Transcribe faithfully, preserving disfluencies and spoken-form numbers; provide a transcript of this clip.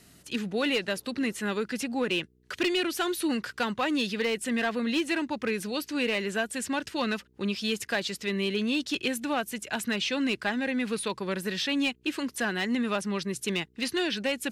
и в более доступной ценовой категории. К примеру, Samsung. Компания является мировым лидером по производству и реализации смартфонов. У них есть качественные линейки эс двадцать, оснащенные камерами высокого разрешения и функциональными возможностями. Весной ожидается